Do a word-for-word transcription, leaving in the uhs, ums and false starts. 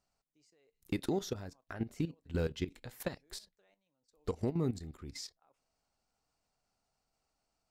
It also has anti-allergic effects. The hormones increase.